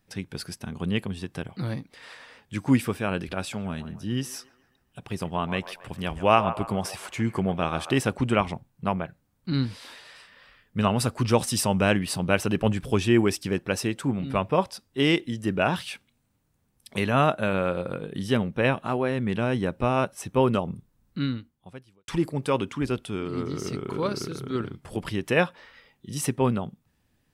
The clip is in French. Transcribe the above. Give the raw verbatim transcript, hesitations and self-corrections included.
parce que c'était un grenier, comme je disais tout à l'heure. Ouais. Du coup, il faut faire la déclaration à Enedis. Après, ils envoient un mec pour venir voir un peu comment c'est foutu, comment on va le racheter. Ça coûte de l'argent, normal. Mm. Mais normalement, ça coûte genre six cents balles, huit cents balles. Ça dépend du projet, où est-ce qu'il va être placé et tout. Bon, mm. peu importe. Et il débarque. Et là, euh, il dit à mon père, ah ouais, mais là, il y a pas, c'est pas aux normes. Mm. En fait, il voit tous les compteurs de tous les autres euh, il dit, c'est quoi, ce euh, propriétaires. Il dit, c'est pas aux normes.